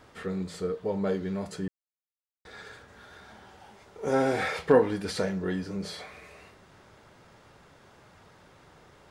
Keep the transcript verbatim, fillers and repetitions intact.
difference, uh, well maybe not even. Uh, probably the same reasons.